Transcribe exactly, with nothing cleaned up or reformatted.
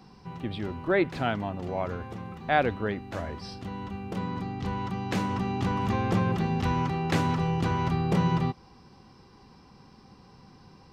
Gives you a great time on the water at a great price.